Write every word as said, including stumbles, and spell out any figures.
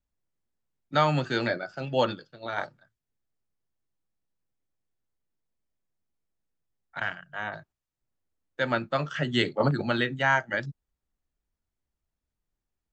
น่องมันคือตรงไหนนะข้างบนหรือข้างล่างนะอ่าอ่าแต่มันต้องเขย่งว่ามันถือว่ามันเล่นยากไหม